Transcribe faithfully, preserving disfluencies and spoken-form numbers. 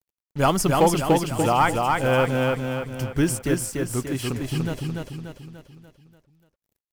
Wir haben es im Vorgespräch gesagt, gesagt äh, äh, du bist jetzt, jetzt wirklich schon hundert, hundert, hundert, hundert, hundert